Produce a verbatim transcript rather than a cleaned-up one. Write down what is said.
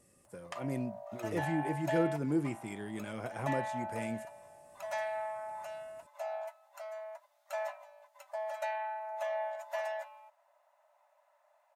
though. I mean, mm-hmm. if you if you go to the movie theater, you know, how much are you paying for?